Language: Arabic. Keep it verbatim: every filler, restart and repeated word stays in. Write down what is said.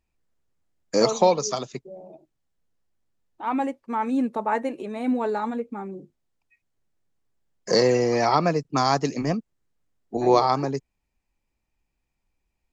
آه، خالص طيب على فكرة. عملت مع مين؟ طب عادل إمام ولا عملت مع مين؟ آه، عملت مع عادل إمام، أيوة. وعملت